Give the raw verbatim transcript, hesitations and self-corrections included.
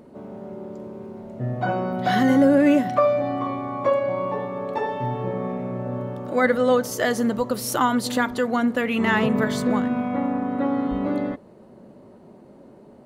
Hallelujah. The word of the Lord says in the book of Psalms, chapter one thirty-nine, verse one.